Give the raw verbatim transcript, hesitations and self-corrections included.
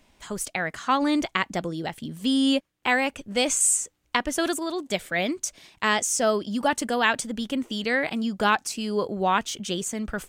host Eric Holland at W F U V. Eric, this episode is a little different. Uh, so you got to go out to the Beacon Theater and you got to watch Jason perform